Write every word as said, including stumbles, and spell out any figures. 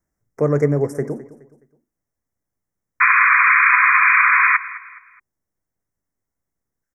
por lo que me gusta. ¿Y tú?